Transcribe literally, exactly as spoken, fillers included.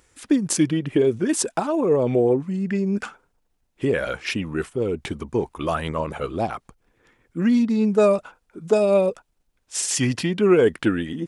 Fancy did hear this hour or more reading—" Here she referred to the book lying on her lap. "Reading the, the City Directory.